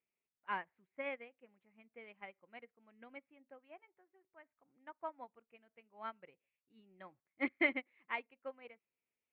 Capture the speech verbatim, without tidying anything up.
Ah, sucede que mucha gente deja de comer, es como: "No me siento bien, entonces, pues, com no como porque no tengo hambre", y no, hay que comer